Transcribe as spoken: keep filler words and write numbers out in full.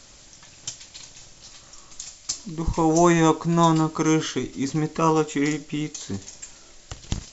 духовое окно на крыше из металлочерепицы